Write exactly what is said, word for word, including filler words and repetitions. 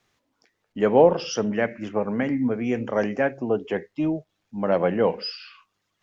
Llavors, amb llapis vermell m'havien ratllat l'adjectiu «meravellós».